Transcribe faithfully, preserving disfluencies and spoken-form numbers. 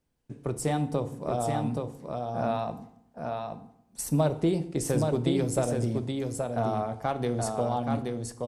procentov, procentov uh, uh, smrti, ki se zgodijo zaradi, zaradi uh, kardiovaskularnih